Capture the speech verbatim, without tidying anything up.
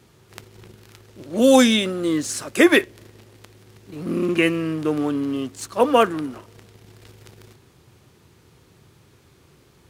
大いに叫べ。人間どもに捕まるな。